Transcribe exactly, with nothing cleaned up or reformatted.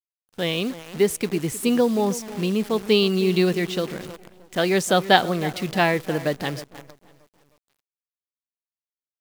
Lane, this could be the single most meaningful thing you do with your children. Tell yourself that when you're too tired for the bedtime.